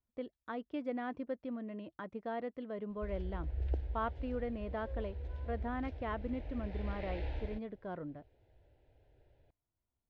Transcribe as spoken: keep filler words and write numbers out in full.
ത്തിൽ ഐക്യജനാധിപത്യമുന്നണി അധികാരത്തിൽ വരുമ്പോഴെല്ലാം പാർട്ടിയുടെ നേതാക്കളെ പ്രധാന ക്യാബിനറ്റ് മന്ത്രിമാരായി തിരഞ്ഞെടുക്കാറുണ്ട്